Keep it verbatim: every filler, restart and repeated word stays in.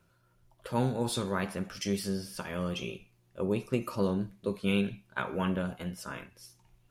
Tong also writes and produces "Sciology", a weekly column looking at wonder and science.